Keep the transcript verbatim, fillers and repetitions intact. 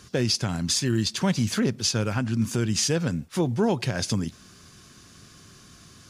Spacetime Series twenty-three, Episode one hundred thirty-seven, for broadcast on the